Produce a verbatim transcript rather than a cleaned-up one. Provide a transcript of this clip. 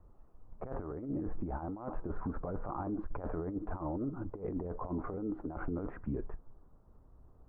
Kettering ist die Heimat des Fußballvereins Kettering Town, der in der Conference National spielt.